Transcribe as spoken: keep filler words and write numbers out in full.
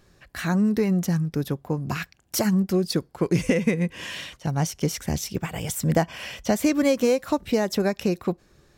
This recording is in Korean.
강된장도 좋고 막장도 좋고 예. 자 맛있게 식사하시기 바라겠습니다. 자 세 분에게 커피와 조각 케이크